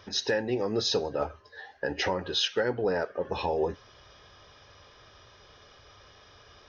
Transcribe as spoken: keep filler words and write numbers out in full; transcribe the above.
standing on the cylinder and trying to scramble out of the hole.